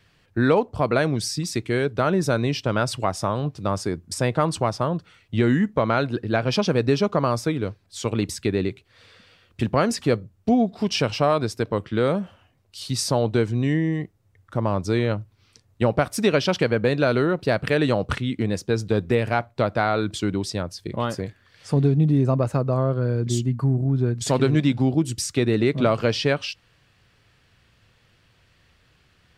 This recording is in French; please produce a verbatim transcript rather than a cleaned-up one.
L'autre problème aussi, c'est que dans les années justement soixante, dans ces cinquante soixante, il y a eu pas mal... De, la recherche avait déjà commencé là, sur les psychédéliques. Puis le problème, c'est qu'il y a beaucoup de chercheurs de cette époque-là qui sont devenus, comment dire... Ils ont parti des recherches qui avaient bien de l'allure, puis après, là, ils ont pris une espèce de dérape totale pseudo-scientifique. Ouais. Ils sont devenus des ambassadeurs, euh, des, des gourous de, du Ils sont devenus des gourous du psychédélique. Ouais. Leur recherche...